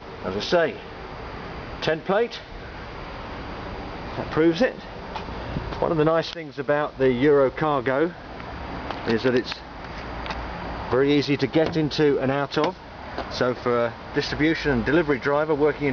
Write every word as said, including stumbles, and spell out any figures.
as I say, ten plate, that proves it. One of the nice things about the Eurocargo is that it's very easy to get into and out of, so for a distribution and delivery driver working in